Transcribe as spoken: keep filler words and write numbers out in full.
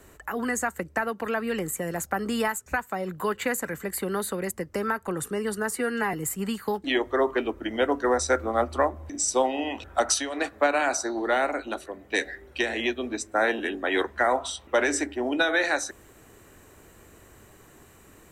aún es afectado por la violencia de las pandillas. Rafael Goches reflexionó sobre este tema con los medios nacionales y dijo: yo creo que lo primero que va a hacer Donald Trump son acciones para asegurar la frontera, que ahí es donde está el, el mayor caos. Parece que una vez hace